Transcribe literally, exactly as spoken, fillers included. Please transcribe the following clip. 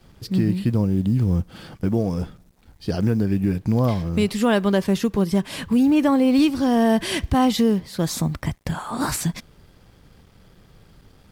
Ce qui mmh. est écrit dans les livres. Mais bon, euh, si Hermione avait dû être noire... Euh... Mais il y a toujours la bande à facho pour dire « Oui, mais dans les livres, euh, page soixante-quatorze... »